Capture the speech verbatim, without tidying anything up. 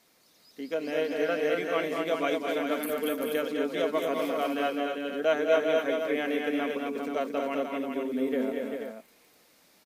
ਠੀਕ ਹੈ। ਜਿਹੜਾ ਨਹਿਰੀ ਪਾਣੀ ਸੀਗਾ ਬਾਈ ਪ੍ਰਸੈਂਟ ਆਪਣੇ ਕੋਲ ਬਚਿਆ ਸੀ, ਉਹ ਵੀ ਆਪਾਂ ਖਤਮ ਕਰ ਲਿਆ। ਜਿਹੜਾ ਹੈਗਾ ਫੈਕਟਰੀਆਂ ਨੇ ਕਿੰਨਾ ਕੁਝ ਕਰਤਾ, ਪਾਣੀ ਪੀਣ ਯੋਗ ਨਹੀਂ ਰਿਹਾ।